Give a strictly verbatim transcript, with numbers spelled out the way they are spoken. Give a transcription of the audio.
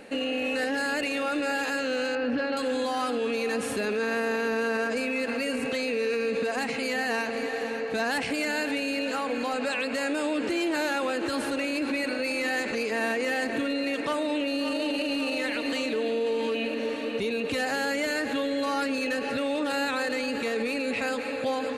النهار وما أنزل الله من السماء من رزق فأحيا, فأحيا به الأرض بعد موتها وتصريف الرياح آيات لقوم يعقلون تلك آيات الله نتلوها عليك بالحق